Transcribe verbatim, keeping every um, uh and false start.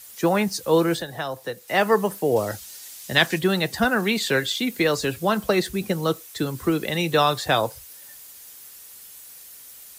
joints, odors, and health than ever before. And after doing a ton of research, she feels there's one place we can look to improve any dog's health.